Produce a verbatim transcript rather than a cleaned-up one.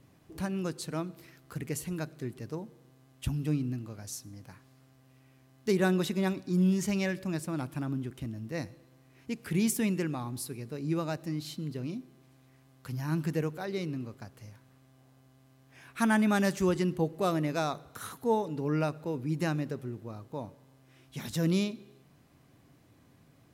못한 것처럼 그렇게 생각될 때도 종종 있는 것 같습니다. 근데 이러한 것이 그냥 인생을 통해서 나타나면 좋겠는데 이 그리스도인들 마음속에도 이와 같은 심정이 그냥 그대로 깔려 있는 것 같아요. 하나님 안에 주어진 복과 은혜가 크고 놀랍고 위대함에도 불구하고 여전히